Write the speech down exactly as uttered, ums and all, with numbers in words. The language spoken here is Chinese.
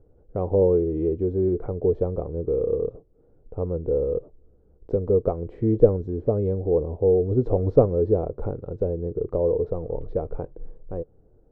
然后也就是看过香港那个他们的整个港区这样子放烟火，然后我们是从上而下看啊，在那个高楼上往下看，哎，